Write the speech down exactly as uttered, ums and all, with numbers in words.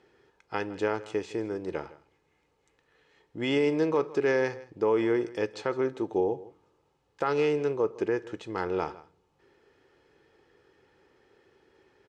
앉아 계시느니라. 위에 있는 것들에 너희의 애착을 두고 땅에 있는 것들에 두지 말라.